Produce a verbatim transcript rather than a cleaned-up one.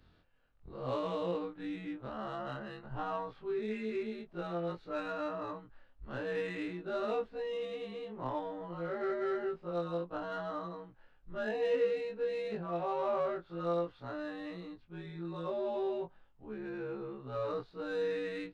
Love divine, how sweet the sound, may the theme on earth abound, may the hearts of saints below with the sage